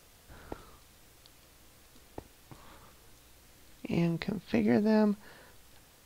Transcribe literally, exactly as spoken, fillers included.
and configure them.